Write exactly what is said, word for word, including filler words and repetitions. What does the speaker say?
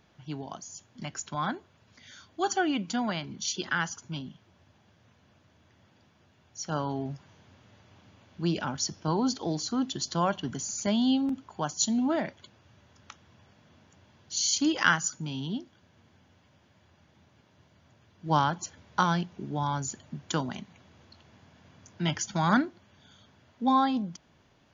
he was. Next one. What are you doing? She asked me. So we are supposed also to start with the same question word. She asked me what I was doing. Next one. Why